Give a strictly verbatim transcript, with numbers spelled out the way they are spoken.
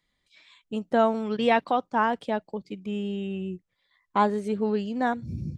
Então, Liakotá, que é a corte de Aziz e Ruína,